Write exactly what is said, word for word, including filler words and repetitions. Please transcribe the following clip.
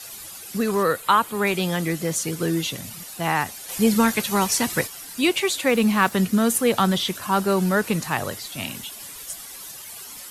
we were operating under this illusion that these markets were all separate. Futures trading happened mostly on the Chicago Mercantile Exchange.